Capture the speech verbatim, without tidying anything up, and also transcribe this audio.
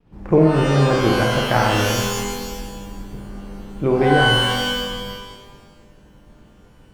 พรุ่งนี้มันวันหยุดราชการเลยรู้หรือยัง